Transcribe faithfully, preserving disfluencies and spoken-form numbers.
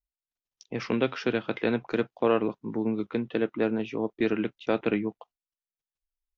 Ә шунда кеше рәхәтләнеп кереп карарлык, бүгенге көн тәләпләренә җавап бирерлек театры юк.